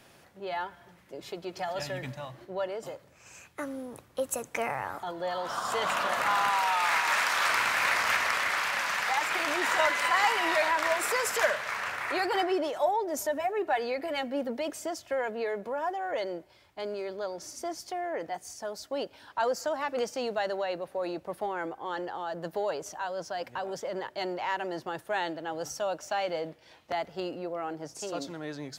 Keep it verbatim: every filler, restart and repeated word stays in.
Yeah? Should you tell us? Yeah, you can tell. What is it? Um, it's a girl. A little sister. Oh. That's going to be so exciting. You're going to have a little sister. You're going to be the oldest of everybody. You're going to be the big sister of your brother and, and your little sister. That's so sweet. I was so happy to see you, by the way, before you perform on uh, The Voice. I was like, yeah. I was, and, and Adam is my friend, and I was so excited that he, you were on his team. Such an amazing experience.